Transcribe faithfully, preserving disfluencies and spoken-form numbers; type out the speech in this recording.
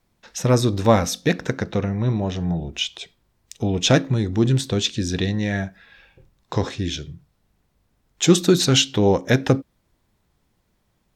Сразу два аспекта, которые мы можем улучшить. Улучшать мы их будем с точки зрения cohesion. Чувствуется, что это